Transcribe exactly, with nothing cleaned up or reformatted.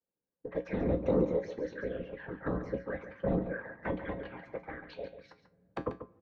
The town of Dunsus was created from parts of West Flandre and Lancaster townships.